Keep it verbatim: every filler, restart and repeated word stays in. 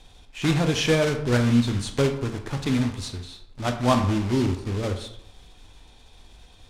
She had a share of brains and spoke with a cutting emphasis, like one who ruled the roast.